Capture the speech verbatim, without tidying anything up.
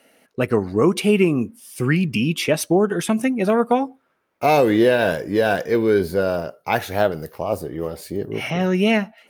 like a rotating three D chessboard or something, as I recall. Oh yeah, yeah. It was. Uh, I actually have it in the closet. You want to see it? Real Hell quick? yeah!